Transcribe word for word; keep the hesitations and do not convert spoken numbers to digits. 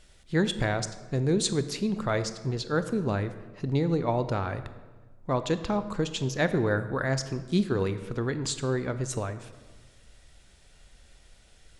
Years passed, and those who had seen Christ in his earthly life had nearly all died, while Gentile Christians everywhere were asking eagerly for the written story of his life.